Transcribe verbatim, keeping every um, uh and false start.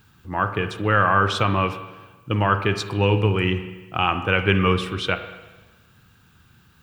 markets. Where are some of the markets globally um, that have been most receptive?